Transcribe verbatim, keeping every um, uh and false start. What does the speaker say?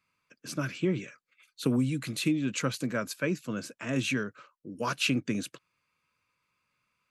It's not here yet. So will you continue to trust in God's faithfulness as you're watching things